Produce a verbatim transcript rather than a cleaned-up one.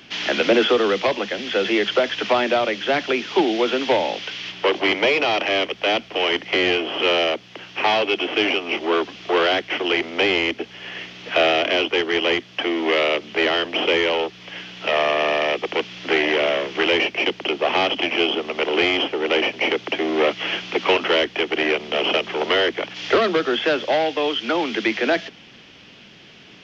And the Minnesota Republican says he expects to find out exactly who was involved. What we may not have at that point is uh, how the decisions were, were actually made uh, as they relate to uh, the arms sale, uh, the, the uh, relationship to the hostages in the Middle East, the relationship to uh, the Contra activity in uh, Central America. Durenberger says all those known to be connected